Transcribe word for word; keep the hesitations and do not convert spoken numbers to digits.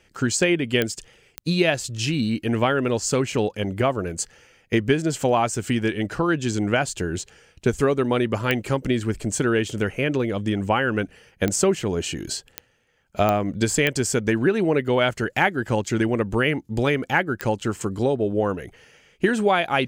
Crusade Against E S G, Environmental, Social, and Governance, a business philosophy that encourages investors to throw their money behind companies with consideration of their handling of the environment and social issues. Um, DeSantis said they really want to go after agriculture. They want to blame, blame agriculture for global warming. Here's why I